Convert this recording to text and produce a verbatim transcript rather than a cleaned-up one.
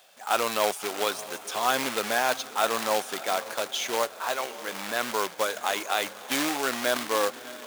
I don't know if it was the time of the match. I don't know if it got cut short. I don't remember, but I, I do remember